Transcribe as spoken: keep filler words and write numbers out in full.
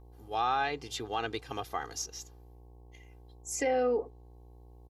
Why did you want to become a pharmacist? So